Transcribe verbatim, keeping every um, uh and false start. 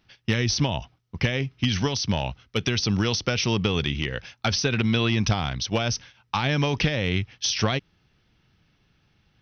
Yeah, he's small. Okay? He's real small, but there's some real special ability here. I've said it a million times. Wes, I am okay strike